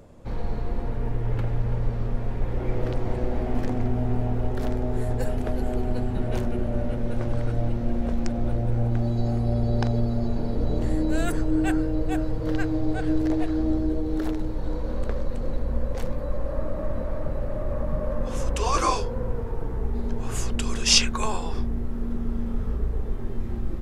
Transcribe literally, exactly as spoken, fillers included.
O futuro chegou.